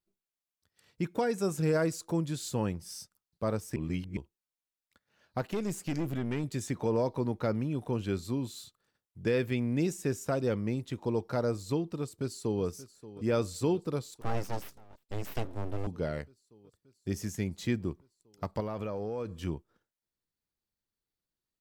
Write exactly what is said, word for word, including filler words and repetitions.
E quais as reais condições para ser livre? Aqueles que livremente se colocam no caminho com Jesus devem necessariamente colocar as outras pessoas e as outras coisas em segundo lugar. Nesse sentido, a palavra ódio